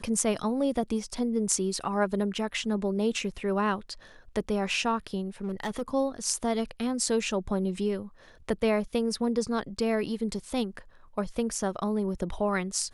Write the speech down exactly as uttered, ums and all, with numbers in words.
can say only that these tendencies are of an objectionable nature throughout, that they are shocking from an ethical, aesthetic, and social point of view, that they are things one does not dare even to think, or thinks of only with abhorrence,